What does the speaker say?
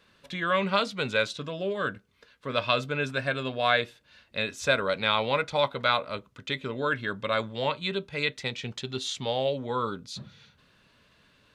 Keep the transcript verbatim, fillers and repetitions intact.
to your own husbands as to the Lord. For the husband is the head of the wife, and et cetera. Now, I want to talk about a particular word here, but I want you to pay attention to the small words.